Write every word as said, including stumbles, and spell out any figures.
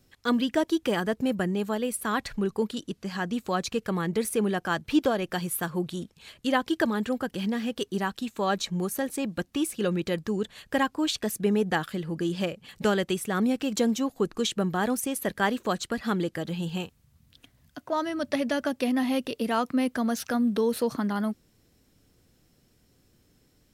America की क़यादत में बनने वाले साठ मुल्कों की इत्तेहादी फौज के कमांडर से मुलाकात भी दौरे का हिस्सा होगी। इराकी कमांडरों का कहना है कि इराकी फौज मोसल से बत्तीस किलोमीटर दूर कराकोश कस्बे में दाखिल हो गई है। दौलत इस्लामिया के जंगजू खुदकुश बमबारों से सरकारी फौज पर हमले कर रहे हैं। अक़वाम मुत्तहिदा का कहना है कि इराक में कम अज़ कम दो सौ खानदानों